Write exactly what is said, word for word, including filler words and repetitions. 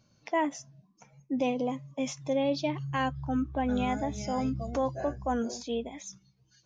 Cast de la estrella acompañada son poco conocidas.